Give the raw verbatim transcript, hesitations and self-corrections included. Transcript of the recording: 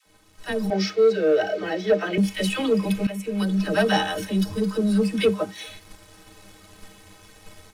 pas grand-chose euh, dans la vie à part l'équitation. Donc, quand on passait le mois d'août là-bas, bah, fallait trouver de quoi nous occuper, quoi.